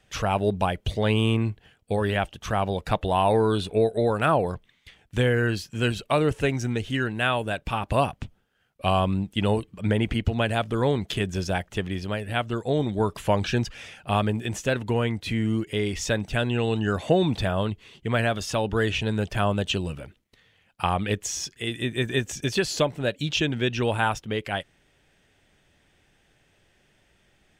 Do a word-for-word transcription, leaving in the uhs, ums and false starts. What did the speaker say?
travel by plane, or you have to travel a couple hours or, or an hour. There's there's other things in the here and now that pop up. Um, you know, many people might have their own kids as activities. They might have their own work functions. Um, and instead of going to a centennial in your hometown, you might have a celebration in the town that you live in. Um, it's it, it, it's it's just something that each individual has to make. I